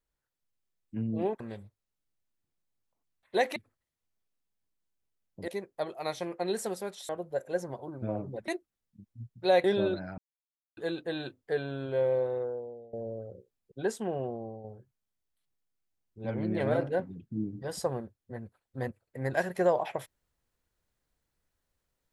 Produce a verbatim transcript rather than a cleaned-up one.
مم. وممكن، لكن لكن قبل انا عشان انا لسه ما سمعتش الشعارات ده لازم اقول المعلومه دي. لكن ال ال ال ال اللي اسمه لامين يامال ده لسه من من من من الاخر كده هو احرف